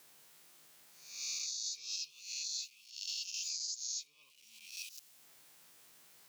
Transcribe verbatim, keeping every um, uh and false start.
Toda su obediencia, toda la comunidad.